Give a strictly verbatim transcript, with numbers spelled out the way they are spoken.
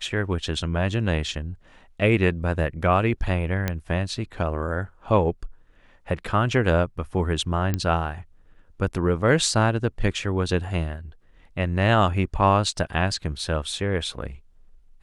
picture which his imagination, aided by that gaudy painter and fancy colorer, Hope, had conjured up before his mind's eye. But the reverse side of the picture was at hand, and now he paused to ask himself seriously,